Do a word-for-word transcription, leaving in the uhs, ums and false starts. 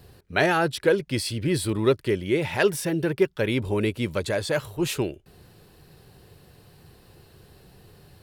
میں آج کل کسی بھی ضرورت کے لیے ہیلتھ سینٹر کے قریب ہونے کی وجہ سے خوش ہوں۔